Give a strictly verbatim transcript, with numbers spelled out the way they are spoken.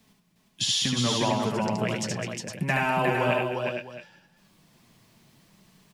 sooner rather than later. Now, uh,